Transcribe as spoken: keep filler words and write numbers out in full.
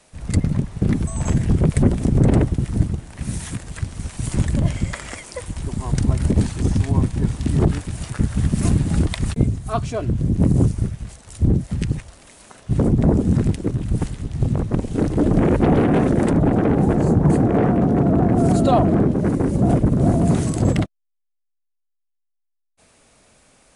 Action. Stop.